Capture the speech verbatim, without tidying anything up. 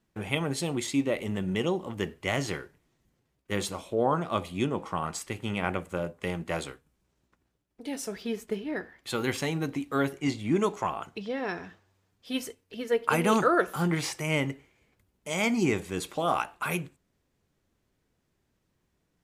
hammer this in, we see that in the middle of the desert, there's the horn of Unicron sticking out of the damn desert. Yeah, so he's there. So they're saying that the Earth is Unicron. Yeah. He's he's like in I don't the Earth. understand any of this plot. I